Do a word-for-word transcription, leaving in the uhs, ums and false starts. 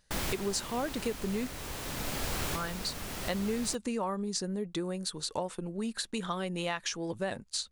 It was hard to get the news times, and news of the armies and their doings was often weeks behind the actual events.